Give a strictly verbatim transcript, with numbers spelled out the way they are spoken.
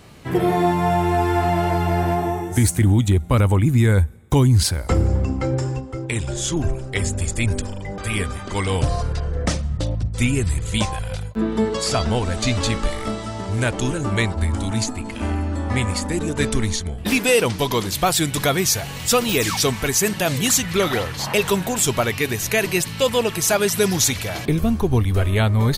Distribuye para Bolivia Coinsa. El sur es distinto. Tiene color. Tiene vida. Zamora Chinchipe. Naturalmente turística. Ministerio de Turismo. Libera un poco de espacio en tu cabeza. Sony Ericsson presenta Music Bloggers, el concurso para que descargues todo lo que sabes de música. El Banco Bolivariano es